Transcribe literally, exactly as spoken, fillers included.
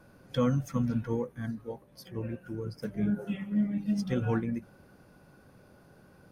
turned from the door and walked slowly towards the gate, still holding the key.